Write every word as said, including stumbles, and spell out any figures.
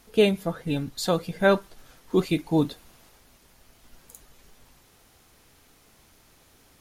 came for him, so he helped who he could.